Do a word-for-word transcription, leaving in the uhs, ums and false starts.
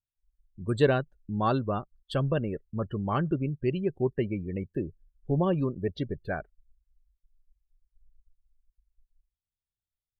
குஜராத், மால்வா, சம்பனேர் மற்றும் மாண்டுவின் பெரிய கோட்டையை இணைத்து ஹுமாயூன் வெற்றி பெற்றார்.